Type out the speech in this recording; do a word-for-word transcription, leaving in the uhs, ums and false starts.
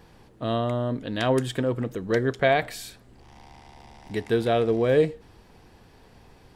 Um, and now we're just going to open up the regular packs. Get those out of the way.